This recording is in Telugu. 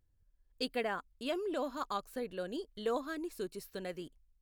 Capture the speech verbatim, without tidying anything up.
ఇక్కడ ఎమ్ లోహ ఆక్సైడ్ లోని లోహాన్ని సూచిస్తున్నది.